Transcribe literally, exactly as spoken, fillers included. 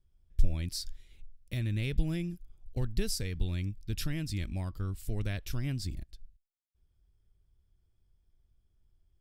points and enabling or disabling the transient marker for that transient.